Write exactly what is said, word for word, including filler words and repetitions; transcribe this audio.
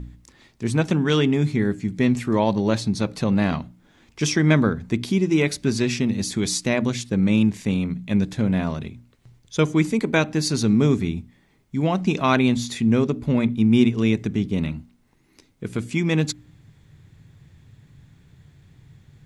There's nothing really new here if you've been through all the lessons up till now. Just remember, the key to the exposition is to establish the main theme and the tonality. So if we think about this as a movie, you want the audience to know the point immediately at the beginning. If a few minutes